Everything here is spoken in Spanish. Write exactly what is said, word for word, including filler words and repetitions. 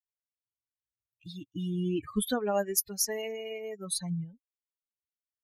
Y, y justo hablaba de esto hace dos años,